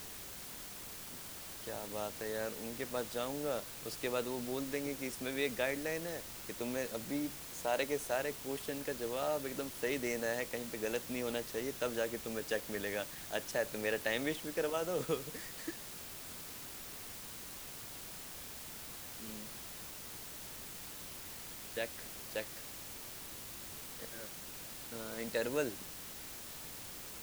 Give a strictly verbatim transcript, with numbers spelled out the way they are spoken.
क्या बात है यार, उनके पास जाऊंगा, उसके बाद वो बोल देंगे कि इसमें भी एक गाइडलाइन है कि तुम्हें अभी सारे के सारे क्वेश्चन का जवाब एकदम सही देना है, कहीं पे गलत नहीं होना चाहिए, तब जाके तुम्हें चेक मिलेगा। अच्छा है, तुम मेरा टाइम वेस्ट भी करवा दो। Check check. इंटरवल।